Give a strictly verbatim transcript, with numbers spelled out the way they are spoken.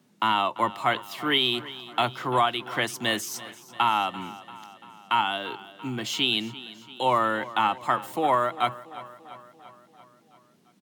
uh, or part three, a Karate Christmas um, uh, machine, or uh, part four, a